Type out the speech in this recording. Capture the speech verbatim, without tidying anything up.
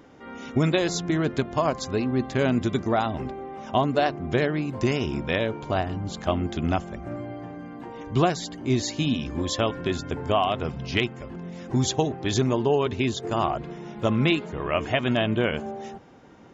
When their spirit departs, they return to the ground. On that very day their plans come to nothing. Blessed is he whose help is the God of Jacob, whose hope is in the Lord his God, the maker of heaven and earth,